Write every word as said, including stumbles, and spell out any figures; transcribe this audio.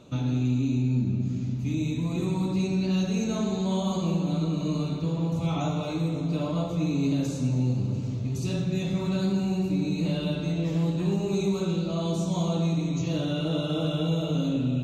في بيوت أذن الله أن ترفع ويذكر فيها اسمه يسبح له فيها بالغدو والآصال رجال